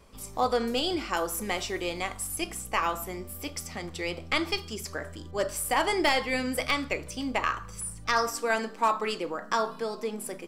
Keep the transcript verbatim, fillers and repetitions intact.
while the main house measured in at six thousand six hundred fifty square feet, with seven bedrooms and thirteen baths. Elsewhere on the property, there were outbuildings like a